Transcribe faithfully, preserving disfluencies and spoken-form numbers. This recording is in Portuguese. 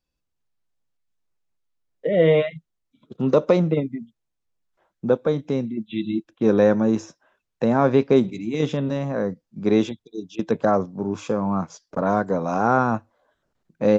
É, não dá para entender, não dá para entender direito o que ele é, mas tem a ver com a igreja, né? A igreja acredita que as bruxas são umas pragas lá.